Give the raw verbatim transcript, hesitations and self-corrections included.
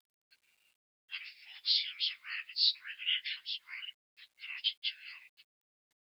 When a fox hears a rabbit scream, it enters right, but not to help.